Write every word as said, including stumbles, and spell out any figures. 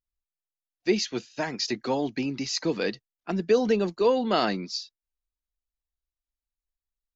This was thanks to gold being discovered and the building of gold mines.